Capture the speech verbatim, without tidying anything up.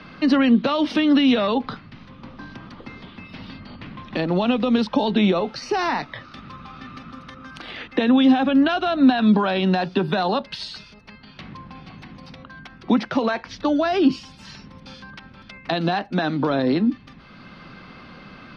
are engulfing the yolk, and one of them is called the yolk sac. Then we have another membrane that develops, which collects the wastes. And that membrane